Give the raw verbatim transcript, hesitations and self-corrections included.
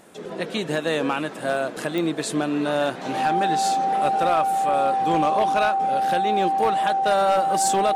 أكيد هذا معناتها خليني باش ما نحملش أطراف دون أخرى، خليني نقول حتى السلطات